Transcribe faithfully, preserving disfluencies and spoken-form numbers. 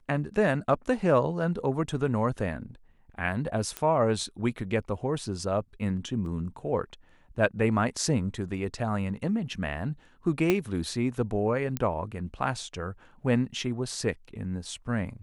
and then up the hill and over to the north end, and as far as we could get the horses up into Moon Court, that they might sing to the Italian image man who gave Lucy the boy and dog in plaster when she was sick in the spring.